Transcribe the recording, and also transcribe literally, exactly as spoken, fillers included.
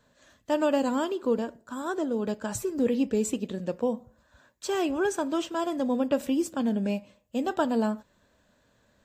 தன்னோட ராணி கூட காதலோட கசிந்துருகி பேசிக்கிட்டு இருந்தப்போ, சே இவ்வளோ சந்தோஷமான இந்த மொமெண்ட்டை ஃப்ரீஸ் பண்ணணுமே, என்ன பண்ணலாம்?